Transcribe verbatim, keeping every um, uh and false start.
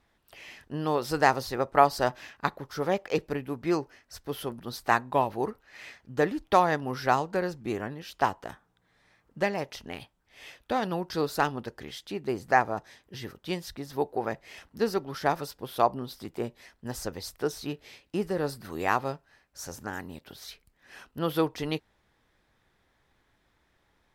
Но задава се въпроса, ако човек е придобил способността говор, дали той е можал да разбира нещата? Далеч не. Той е научил само да крещи, да издава животински звукове, да заглушава способностите на съвестта си и да раздвоява съзнанието си. Но за ученик